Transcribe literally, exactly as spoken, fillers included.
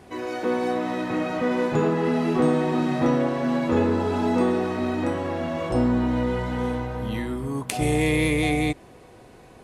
You came